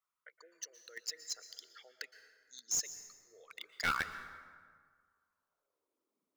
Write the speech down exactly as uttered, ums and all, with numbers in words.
公眾對精神健康的意識和了解。